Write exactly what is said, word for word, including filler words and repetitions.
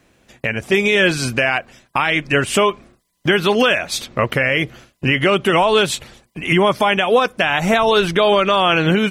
And the thing is, is that I there's so there's a list, okay? And you go through all this. You want to find out what the hell is going on and who's